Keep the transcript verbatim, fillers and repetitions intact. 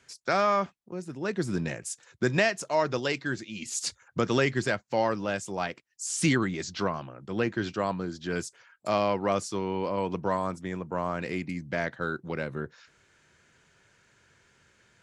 Uh, what is it? The Lakers or the Nets? The Nets are the Lakers East, but the Lakers have far less like serious drama. The Lakers drama is just uh Russell, oh LeBron's being LeBron, A D's back hurt, whatever.